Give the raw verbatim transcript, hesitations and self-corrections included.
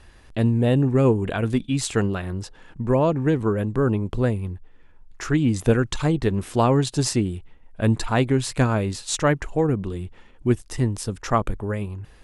And men rode out of the eastern lands, broad river and burning plain, trees that are Titan flowers to see, and tiger skies striped horribly with tints of tropic rain.